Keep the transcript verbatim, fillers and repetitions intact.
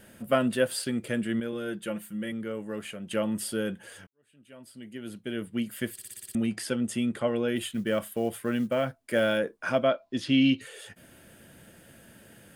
Van Jefferson, Kendre Miller, Jonathan Mingo, Roschon Johnson. Roschon Johnson would give us a bit of week fifteen, week seventeen correlation and be our fourth running back. Uh, how about, is he...